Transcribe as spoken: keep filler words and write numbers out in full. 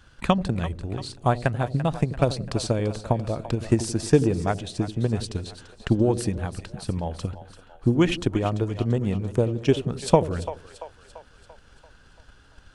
Come to Naples, I can have nothing pleasant to say of the conduct of His Sicilian Majesty's ministers towards the inhabitants of Malta, who wish to be under the dominion of their legitimate sovereign.